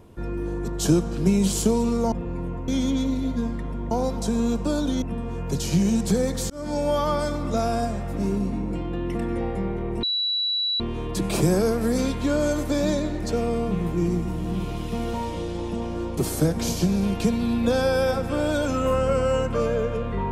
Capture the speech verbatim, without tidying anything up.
It took me so long to believe that you take someone like me to carry your victory. Perfection can never